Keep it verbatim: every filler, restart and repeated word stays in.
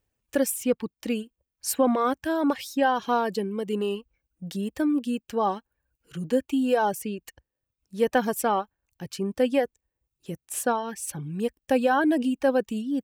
मित्रस्य पुत्री स्वमातामह्याः जन्मदिने गीतं गीत्वा रुदती आसीत्, यतः सा अचिन्तयत् यत् सा सम्यक्तया न गीतवती इति।